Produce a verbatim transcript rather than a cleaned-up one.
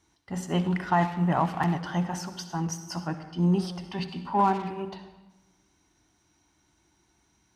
Deswegen greifen wir auf eine Trägersubstanz zurück, die nicht durch die Poren geht.